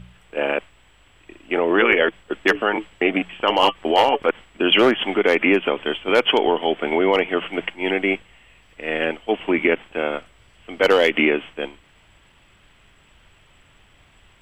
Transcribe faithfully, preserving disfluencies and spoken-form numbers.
that, you know, really are, are different, maybe some off the wall, but there's really some good ideas out there. So that's what we're hoping. We want to hear from the community and hopefully get uh, some better ideas than